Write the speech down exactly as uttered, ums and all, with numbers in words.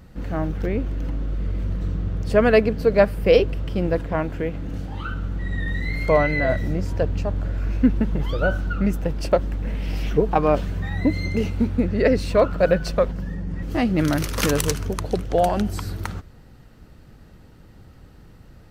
Country. Schau mal, da gibt es sogar Fake Kinder Country. Von äh, Mister Choc. Mister was? Mister Choc. Schock? Aber, ja, ist Schock oder Choc? Ja, ich nehme mal wieder so Schokobons.